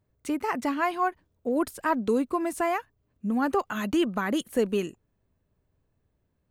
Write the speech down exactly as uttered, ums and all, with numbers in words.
ᱪᱮᱫᱟᱜ ᱡᱟᱦᱟᱸᱭ ᱦᱚᱲ ᱳᱴᱥ ᱟᱨ ᱫᱚᱭ ᱠᱚ ᱢᱮᱥᱟᱭᱟ ? ᱱᱚᱶᱟ ᱫᱚ ᱟᱹᱰᱤ ᱵᱟᱹᱲᱤᱡ ᱥᱤᱵᱤᱞ ᱾